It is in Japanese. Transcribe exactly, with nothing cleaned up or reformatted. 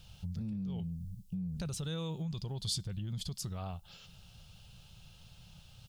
んだけど、うんうん、ただそれを温度取ろうとしてた理由の一つが